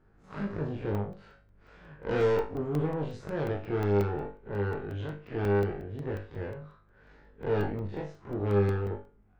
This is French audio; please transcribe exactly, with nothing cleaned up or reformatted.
très très différente, euh, où vous enregistrez avec euh, euh, Jacques euh, Wiederkehr euh, une pièce pour euh,